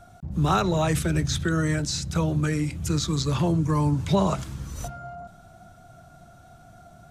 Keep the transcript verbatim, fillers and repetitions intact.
My life and experience told me this was a homegrown plot.